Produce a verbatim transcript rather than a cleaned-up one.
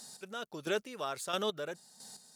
ના કુદરતી વારસાનો દરજ્જો